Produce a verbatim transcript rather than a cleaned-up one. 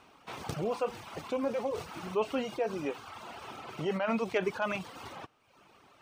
वो सब एक्चुअल में देखो दोस्तों, ये क्या चीज़ है, ये मैंने तो क्या दिखा नहीं,